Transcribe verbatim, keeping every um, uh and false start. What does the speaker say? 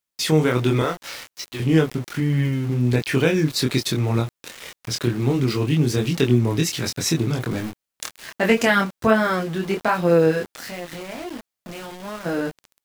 vers demain, c'est devenu un peu plus naturel ce questionnement-là. Parce que le monde d'aujourd'hui nous invite à nous demander ce qui va se passer demain quand même. Avec un point de départ euh, très réel, néanmoins euh,